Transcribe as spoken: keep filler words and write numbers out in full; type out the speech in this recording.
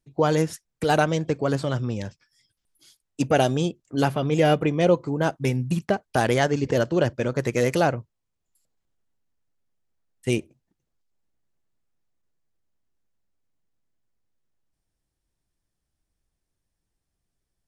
cuáles, claramente cuáles son las mías. Y para mí, la familia va primero que una bendita tarea de literatura. Espero que te quede claro. Sí,